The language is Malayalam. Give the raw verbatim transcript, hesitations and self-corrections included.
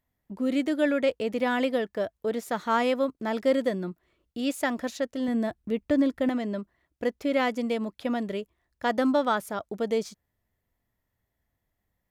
ഗുരിദുകളുടെ എതിരാളികൾക്ക് ഒരു സഹായവും നൽകരുതെന്നും ഈ സംഘർഷത്തിൽ നിന്ന് വിട്ടുനിൽക്കണമെന്നും പൃഥ്വിരാജിന്റെ മുഖ്യമന്ത്രി കദംബവാസ ഉപദേശിച്ചു.